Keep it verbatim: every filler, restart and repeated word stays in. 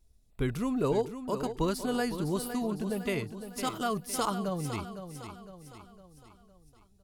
బెడ్రూమ్లో ఒక పర్సనలైజ్డ్ వస్తువు ఉంటుందంటే చాలా ఉత్సాహంగా ఉంది.